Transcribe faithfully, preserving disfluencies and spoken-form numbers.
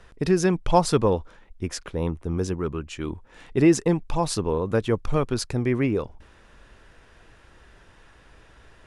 "It is impossible," exclaimed the miserable Jew. "It is impossible that your purpose can be real."